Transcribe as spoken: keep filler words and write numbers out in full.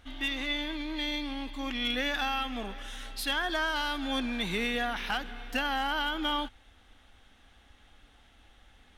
بهم من كل أمر سلام هي حتى مطلع